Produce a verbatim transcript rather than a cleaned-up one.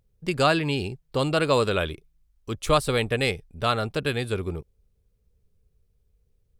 గాలిని తొందరగా వదలాలి, ఉచ్ఛ్వాస వెంటనే దానంతటనే జరుగును.